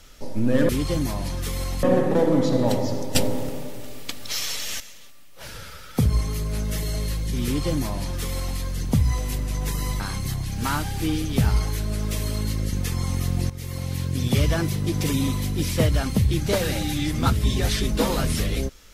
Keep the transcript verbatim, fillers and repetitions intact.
Nema problem sa novcem. Idemo. Mafija. I jedan, i tri, i sedam, i devet. Mafijaši dolaze.